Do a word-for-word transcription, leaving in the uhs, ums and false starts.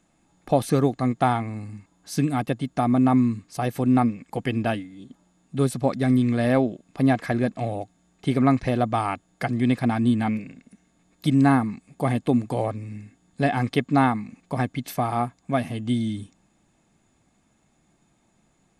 เพราะเชื้อโรคต่างๆซึ่งอาจจะติดตามมานำสายฝนนั้นก็เป็นได้โดยเฉพาะอย่างยิ่งแล้วพยาธิไข้เลือดออกที่กำลังแพร่ระบาดกันอยู่ในขณะนี้นั้นกินน้ำก็ให้ต้มก่อนและอ่างเก็บน้ำก็ให้ปิดฝาไว้ให้ดี